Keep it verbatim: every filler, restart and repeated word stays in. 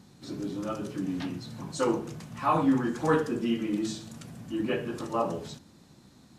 So there's another three D Bs. So how you report the D Bs, you get different levels.